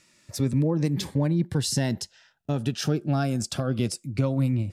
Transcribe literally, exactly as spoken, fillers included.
with more than twenty percent of Detroit Lions targets going